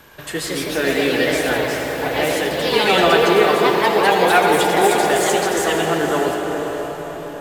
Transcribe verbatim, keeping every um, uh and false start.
Electricity per unit stays. Okay, so to give you an idea, normal average cost is about six to seven hundred dollars